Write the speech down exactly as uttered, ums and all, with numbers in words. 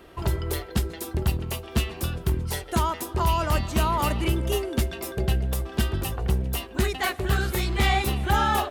Stop all of your drinking.